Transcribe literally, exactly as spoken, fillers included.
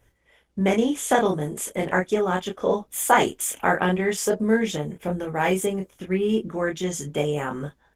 Many settlements and archaeological sites are under submersion from the rising Three Gorges Dam.